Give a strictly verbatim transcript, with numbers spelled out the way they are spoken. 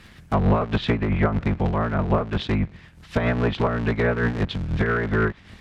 I love to see these young people learn. I love to see families learn together. It's very, very